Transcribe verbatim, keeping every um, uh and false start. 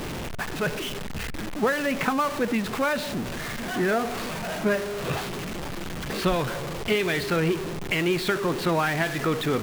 Like, where do they come up with these questions? You know? But, so, anyway, so he, and he circled, so I had to go to a